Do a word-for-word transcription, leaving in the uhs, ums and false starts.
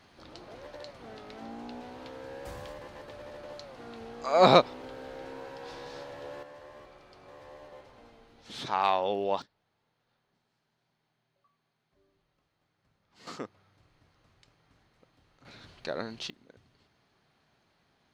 Ugh. Ow. Got an achievement.